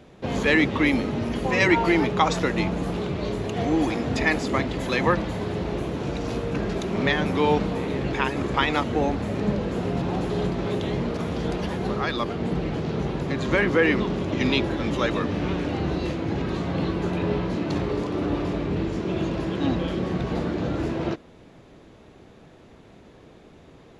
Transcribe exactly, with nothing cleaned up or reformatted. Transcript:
Very creamy, very creamy, custardy. Ooh, intense funky flavor. Mango, pine, pineapple. I love it. It's very, very unique in flavor.